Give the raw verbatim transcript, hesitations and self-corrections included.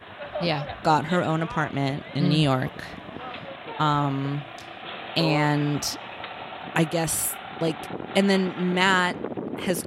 Yeah. Got her own apartment in mm. New York. Um, and I guess, like, and then Matt has